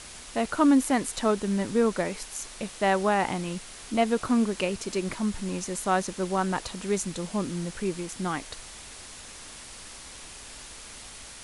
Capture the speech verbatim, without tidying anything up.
Their common sense told them that real ghosts, if there were any, never congregated in companies the size of the one that had risen to haunt them the previous night.